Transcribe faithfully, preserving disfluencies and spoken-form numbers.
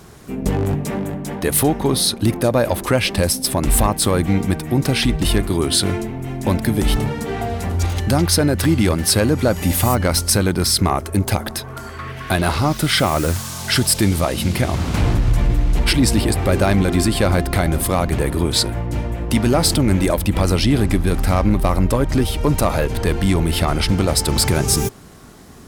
Der Fokus liegt dabei auf Crashtests von Fahrzeugen mit unterschiedlicher Größe und Gewicht. Dank seiner Tridion-Zelle bleibt die Fahrgastzelle des Smart intakt. Eine harte Schale schützt den weichen Kern. Schließlich ist bei Daimler die Sicherheit keine Frage der Größe. Die Belastungen, die auf die Passagiere gewirkt haben, waren deutlich unterhalb der biomechanischen Belastungsgrenzen.